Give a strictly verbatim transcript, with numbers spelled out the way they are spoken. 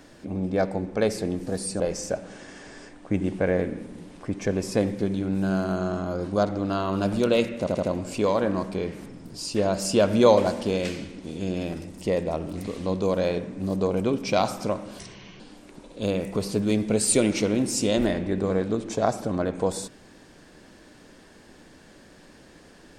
un'idea complessa, un'impressione complessa. Quindi per, qui c'è l'esempio di una, guardo una, una violetta, un fiore, no, che sia, sia viola che, eh, che è dall'odore un odore dolciastro. E queste due impressioni ce l'ho insieme, di odore dolciastro, ma le posso